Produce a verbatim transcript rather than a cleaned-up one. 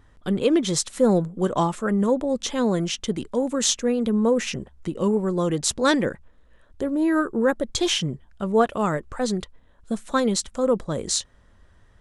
An Imagist film would offer a noble challenge to the overstrained emotion, the overloaded splendor, the mere repetition of what are at present the finest photoplays.